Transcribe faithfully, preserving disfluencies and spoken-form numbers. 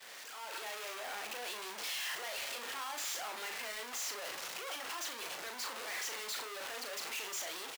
Oh, yeah, yeah, yeah, I get what you mean. Like, in the past, um, my parents would, you know, in the past when you're in primary school, like secondary school, your parents would always push you to study.